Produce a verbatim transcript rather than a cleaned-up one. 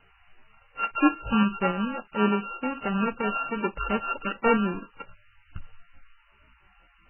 Steve Clinton est le fils d'un attaché de presse à Hollywood.